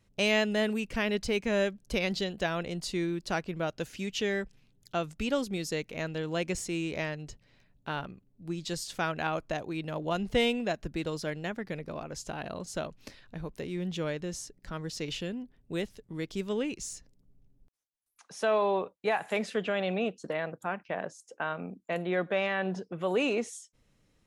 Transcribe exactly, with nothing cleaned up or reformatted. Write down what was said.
And then we kind of take a tangent down into talking about the future of Beatles music and their legacy. And um, we just found out that we know one thing, that the Beatles are never going to go out of style. So I hope that you enjoy this conversation with Ricky Valise. So yeah, thanks for joining me today on the podcast. Um, and your band Valise,